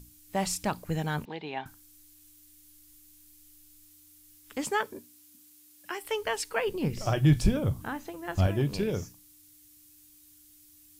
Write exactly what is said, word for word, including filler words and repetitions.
They're stuck with an Aunt Lydia. Isn't that... I think that's great news. I do too. I think that's great I do news. too.